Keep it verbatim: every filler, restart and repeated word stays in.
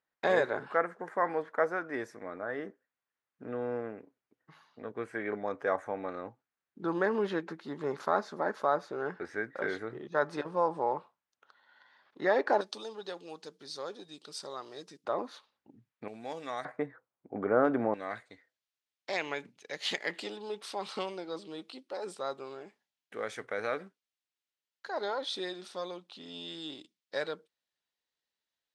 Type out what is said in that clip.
Era. O cara ficou famoso por causa disso, mano. Aí não, não conseguiu manter a fama, não. Do mesmo jeito que vem fácil, vai fácil, né? Com certeza. Já dizia vovó. E aí, cara, tu lembra de algum outro episódio de cancelamento e tal? No Monark. O grande Monark. É, mas é que ele meio que falou um negócio meio que pesado, né? Tu achou pesado? Cara, eu achei. Ele falou que era